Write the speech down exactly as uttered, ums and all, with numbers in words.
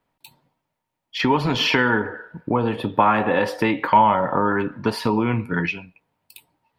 She wasn't sure whether to buy the estate car or the saloon version.